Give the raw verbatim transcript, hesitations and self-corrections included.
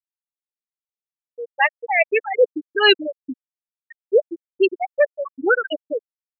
একেবারে দুটোই বলছি। কি একটা গন্ধ রয়েছে।